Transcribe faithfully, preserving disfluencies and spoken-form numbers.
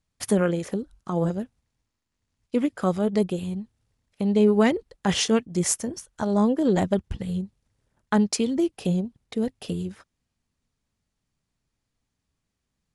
After a little, however, he recovered again, and they went a short distance along a level plain until they came to a cave.